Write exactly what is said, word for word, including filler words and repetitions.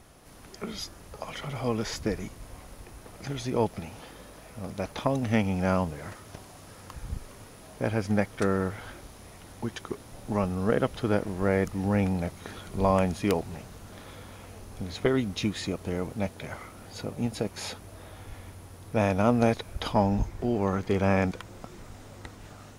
Just, I'll try to hold it steady. There's the opening. You know, that tongue hanging down there. That has nectar which could run right up to that red ring that lines the opening. And it's very juicy up there with nectar. So insects land on that tongue, or they land